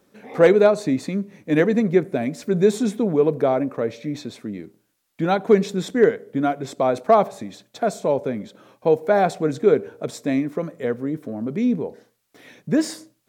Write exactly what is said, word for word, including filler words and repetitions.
Pray without ceasing. In everything give thanks, for this is the will of God in Christ Jesus for you. Do not quench the spirit. Do not despise prophecies. Test all things. Hold fast what is good. Abstain from every form of evil. This